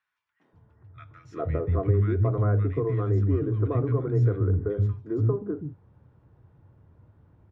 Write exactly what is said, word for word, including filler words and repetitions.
නත්තල් සමයේදී පනවා ඇති කොරෝනා නීතිය ලෙසම අනුගමනය කරන ලෙස නිව් සවුත්